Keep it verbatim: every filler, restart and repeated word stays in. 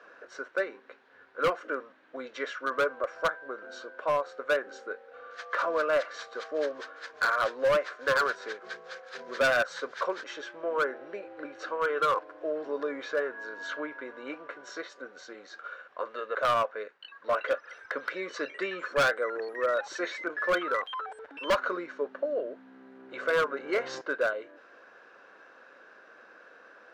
It's a thing, and often we just remember fragments of past events that coalesce to form our life narrative, with our subconscious mind neatly tying up all the loose ends and sweeping the inconsistencies under the carpet like a computer defragger or a system cleanup. Luckily for Paul, he found that yesterday